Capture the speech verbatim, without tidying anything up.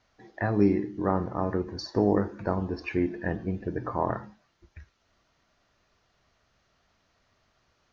Ellie ran out of the store, down the street and into the car.